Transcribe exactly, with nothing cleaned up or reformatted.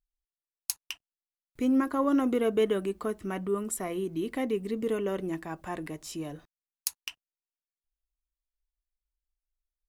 Piny makawuono biro bedo gi koth maduong' saidi ka digri biro lor nyaka apar gachiel.